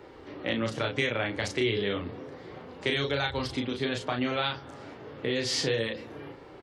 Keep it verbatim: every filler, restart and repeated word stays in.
en nuestra tierra, en Castilla y León. Creo que la Constitución española es eh,